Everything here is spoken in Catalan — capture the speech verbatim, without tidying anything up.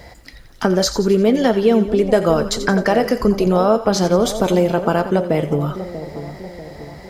El descobriment l'havia omplit de goig, encara que continuava pesarós per la irreparable pèrdua.